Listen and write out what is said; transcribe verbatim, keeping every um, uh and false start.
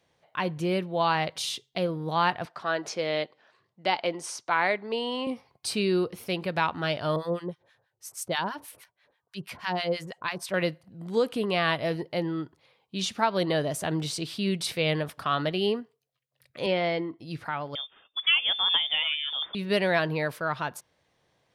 I did watch a lot of content that inspired me to think about my own stuff, because I started looking at, and, and you should probably know this, I'm just a huge fan of comedy, and you probably, you've been around here for a hot second.